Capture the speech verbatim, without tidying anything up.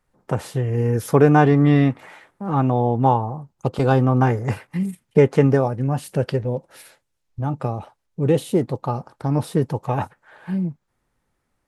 私、それなりに、あの、まあ、かけがえのない経験ではありましたけど、なんか、嬉しいとか、楽しいとか、